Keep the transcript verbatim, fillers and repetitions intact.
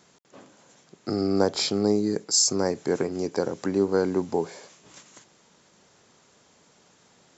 ночные снайперы неторопливая любовь